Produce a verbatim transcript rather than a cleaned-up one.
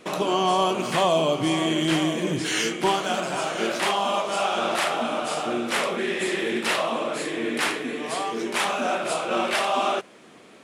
کن خوابی ما در همه خوابم تو بیداری ما در لالا